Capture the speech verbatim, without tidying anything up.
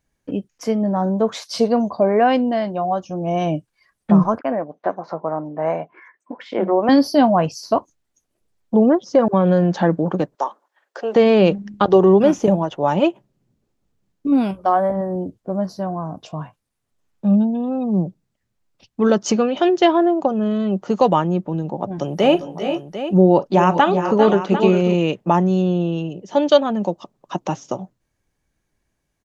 있지는 않은데 혹시 지금 걸려있는 영화 중에 나 응. 확인을 못 해봐서 그런데 혹시 로맨스 영화 있어? 로맨스 영화는 잘 모르겠다. 근데, 아, 음, 너 응. 로맨스 영화 좋아해? 응, 나는 로맨스 영화 좋아해. 음, 몰라. 지금 현재 하는 거는 그거 많이 보는 것 응. 같던데? 같던데? 뭐, 뭐, 야당? 야당? 그거를 그거를 되게 많이 선전하는 것 같- 같았어.